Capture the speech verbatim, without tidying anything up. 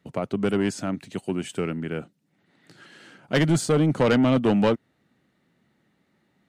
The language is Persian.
و حتی بره به سمتی که خودش داره میره. اگه دوست دارین کارهای منو دنبال